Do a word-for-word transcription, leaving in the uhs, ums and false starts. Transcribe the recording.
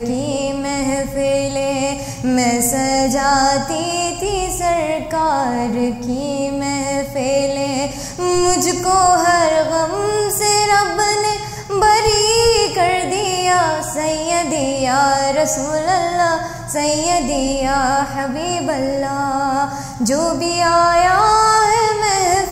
की महफिलें मैं सजाती थी, सरकार की महफिलें मुझको हर गम से रब ने बरी कर दिया। सैयदी या रसूल अल्लाह, सैयदी या हबीब अल्लाह, जो भी आया है